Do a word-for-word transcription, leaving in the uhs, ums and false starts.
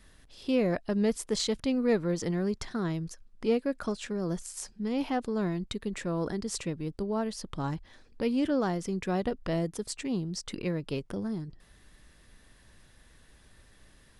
Here, amidst the shifting rivers in early times, the agriculturalists may have learned to control and distribute the water supply by utilizing dried-up beds of streams to irrigate the land.